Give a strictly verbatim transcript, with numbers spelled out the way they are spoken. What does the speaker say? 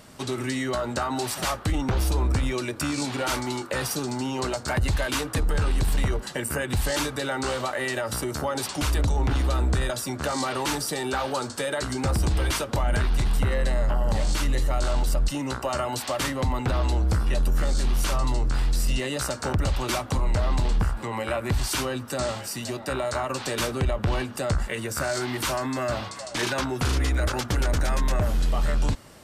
Todo el río andamos happy, no sonrío, le tiro un Grammy, eso es mío. La calle caliente pero yo frío, el Freddy Fender de la nueva era. Soy Juan Escutia con mi bandera, sin camarones en la guantera y una sorpresa para el que quiera. Y aquí le jalamos, aquí no paramos, para arriba mandamos y a tu gente lo usamos. Si ella se acopla pues la coronamos, no me la dejes suelta. Si yo te la agarro te le doy la vuelta. Ella sabe mi fama, le damos duro y la rompo en la cama. Baja con